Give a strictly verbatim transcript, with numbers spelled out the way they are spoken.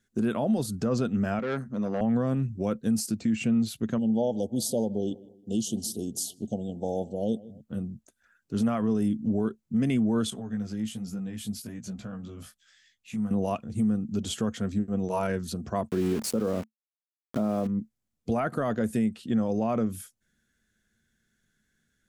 that it almost doesn't matter in the long run what institutions become involved. Like, we celebrate nation states becoming involved, right? And there's not really wor- many worse organizations than nation states in terms of human li- human the destruction of human lives and property, et cetera. Um, BlackRock, I think, you know, a lot of